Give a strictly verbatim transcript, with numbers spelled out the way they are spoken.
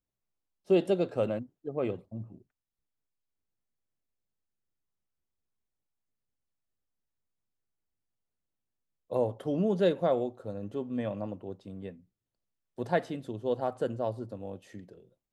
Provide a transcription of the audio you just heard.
所以这个可能是会有冲突。哦，土木这一块我可能就没有那么多经验，不太清楚说他证照是怎么取得的。